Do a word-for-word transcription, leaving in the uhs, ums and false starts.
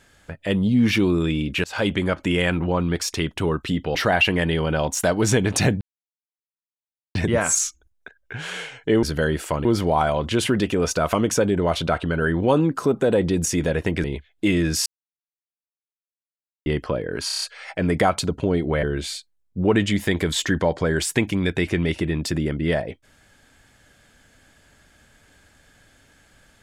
and usually just hyping up the And One mixtape tour people, trashing anyone else that was in attendance. Yes. It was very fun. It was wild, just ridiculous stuff. I'm excited to watch the documentary. One clip that I did see that I think is N B A players, and they got to the point where, what did you think of street ball players thinking that they can make it into the N B A?